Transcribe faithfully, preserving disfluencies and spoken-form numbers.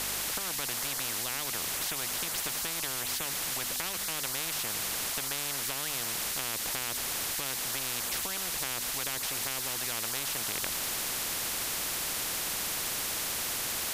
about a dB louder, so it keeps the fader some, without automation, the main volume uh, path, but the trim path would actually have all the automation data.